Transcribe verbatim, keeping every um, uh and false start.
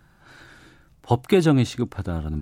법 개정이 시급하다라는